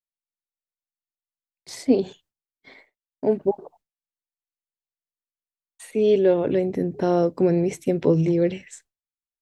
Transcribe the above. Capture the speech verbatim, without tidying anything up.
Sí, un poco. Sí, lo, lo he intentado como en mis tiempos libres.